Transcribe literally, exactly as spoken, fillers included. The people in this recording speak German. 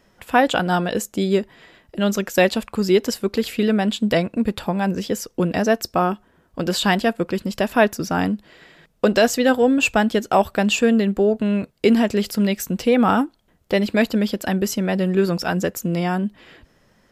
Falschannahme ist, die in unserer Gesellschaft kursiert, dass wirklich viele Menschen denken, Beton an sich ist unersetzbar. Und das scheint ja wirklich nicht der Fall zu sein. Und das wiederum spannt jetzt auch ganz schön den Bogen inhaltlich zum nächsten Thema, denn ich möchte mich jetzt ein bisschen mehr den Lösungsansätzen nähern.